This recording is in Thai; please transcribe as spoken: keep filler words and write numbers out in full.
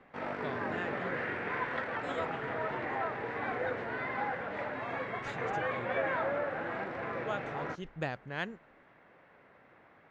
ก่อนหน้านี้ก็ยังใครจะไปรู้ว่าเขาคิดแบบนั้น